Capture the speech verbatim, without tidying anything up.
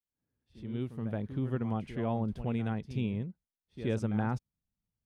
She moved from Vancouver to Montreal in twenty nineteen. She has a master's